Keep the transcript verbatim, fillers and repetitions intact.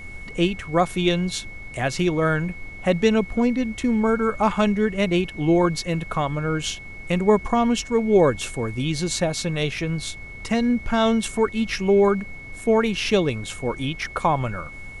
eight ruffians, as he learned, had been appointed to murder a hundred and eight lords and commoners, and were promised rewards for these assassinations, ten pounds for each lord, forty shillings for each commoner.